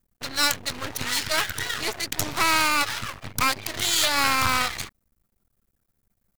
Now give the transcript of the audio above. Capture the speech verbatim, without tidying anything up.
benar de mulțumită este cumva a treia